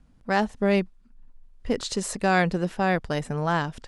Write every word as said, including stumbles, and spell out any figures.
Rathbury pitched his cigar into the fireplace and laughed.